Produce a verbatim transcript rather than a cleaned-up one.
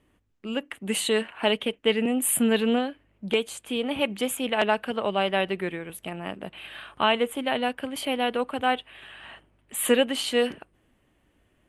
dışı hareketlerinin sınırını geçtiğini hep Jesse ile alakalı olaylarda görüyoruz genelde. Ailesiyle alakalı şeylerde o kadar sıra dışı